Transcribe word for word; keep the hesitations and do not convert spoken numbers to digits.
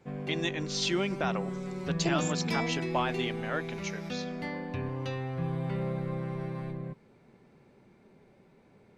In the ensuing battle, the town was captured by the American troops.